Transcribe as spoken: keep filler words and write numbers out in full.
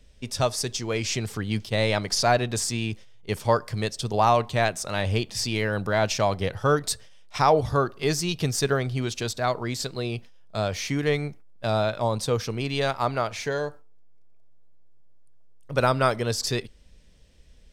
a tough situation for U K. I'm excited to see if Hart commits to the Wildcats, and I hate to see Aaron Bradshaw get hurt. How hurt is he, considering he was just out recently uh, shooting uh, on social media? I'm not sure, but I'm not going to sit